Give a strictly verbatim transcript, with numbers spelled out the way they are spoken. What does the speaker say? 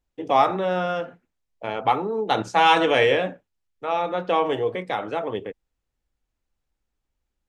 cái toán ờ, à, bắn đằng xa như vậy á, nó nó cho mình một cái cảm giác là mình phải